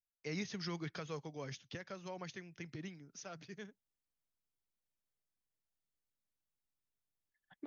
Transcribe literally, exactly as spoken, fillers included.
É esse o jogo casual que eu gosto, que é casual, mas tem um temperinho, sabe?